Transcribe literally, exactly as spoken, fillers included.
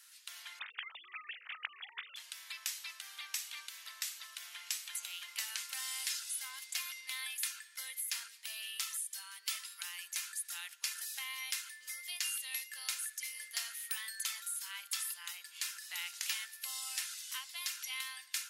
Back and forth, up and down,